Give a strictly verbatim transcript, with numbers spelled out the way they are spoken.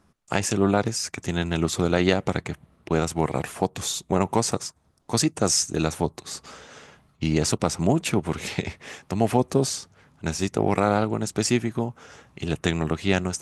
Hay celulares que tienen el uso de la I A para que puedas borrar fotos, bueno, cosas, cositas de las fotos. Y eso pasa mucho porque tomo fotos, necesito borrar algo en específico y la tecnología no está